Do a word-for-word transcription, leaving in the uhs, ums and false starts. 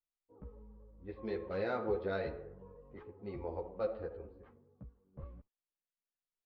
जिसमें बयां हो जाए कि कितनी मोहब्बत है तुमसे।